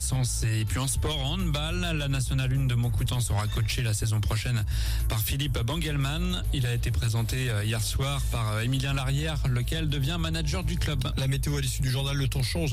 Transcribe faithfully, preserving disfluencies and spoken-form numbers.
Et puis en sport, handball, la nationale un de Montcoutan sera coachée la saison prochaine par Philippe Bangelman. Il a été présenté hier soir par Emilien Larrière, lequel devient manager du club. La météo à l'issue du journal, le temps change.